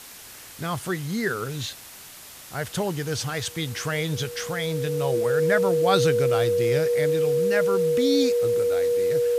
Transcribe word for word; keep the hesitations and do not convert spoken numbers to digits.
Now, for years, I've told you this high-speed train's a train to nowhere, never was a good idea, and it'll never be a good idea.